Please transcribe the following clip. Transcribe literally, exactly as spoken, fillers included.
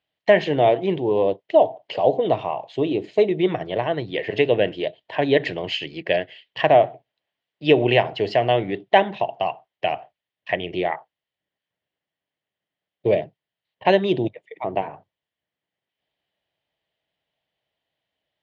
但是呢，印度调调控的好，所以菲律宾马尼拉呢也是这个问题，它也只能使一根，它的业务量就相当于单跑道的排名第二。对，它的密度也非常大。